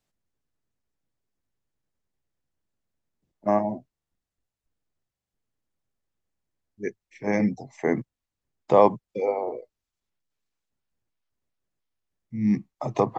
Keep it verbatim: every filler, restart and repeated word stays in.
اه، فهمت فهمت. طب. مم. طب